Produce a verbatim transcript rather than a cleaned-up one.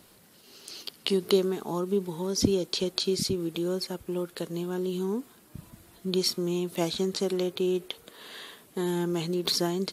क्योंकि मैं और भी बहुत सी अच्छी अच्छी सी वीडियोस अपलोड करने वाली हूँ, जिसमें फैशन से रिलेटेड, मेहंदी डिज़ाइन